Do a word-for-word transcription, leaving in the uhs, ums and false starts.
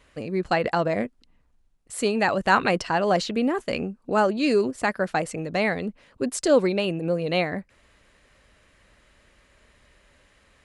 replied Albert, seeing that without my title I should be nothing, while you, sacrificing the Baron, would still remain the millionaire.